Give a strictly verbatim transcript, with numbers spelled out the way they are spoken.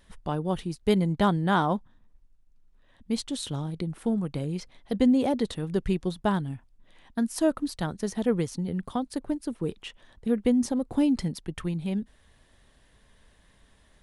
by what he's been and done now. Mister Slide in former days had been the editor of the People's Banner, and circumstances had arisen in consequence of which there had been some acquaintance between him